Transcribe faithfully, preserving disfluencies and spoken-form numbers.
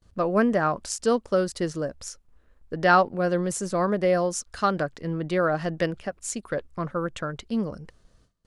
But one doubt still closed his lips, the doubt whether Missus Armadale's conduct in Madeira had been kept secret on her return to England.